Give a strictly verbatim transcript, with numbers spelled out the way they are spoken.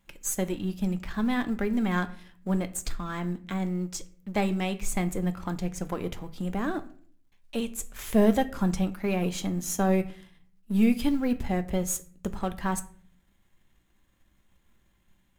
so that you can come out and bring them out when it's time and they make sense in the context of what you're talking about. It's further content creation. So you can repurpose the podcast.